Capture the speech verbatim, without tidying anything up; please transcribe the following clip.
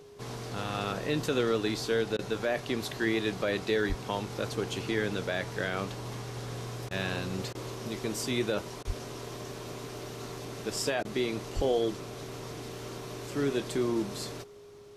uh, into the releaser. The, the vacuum's created by a dairy pump. That's what you hear in the background. And you can see the, the sap being pulled through the tubes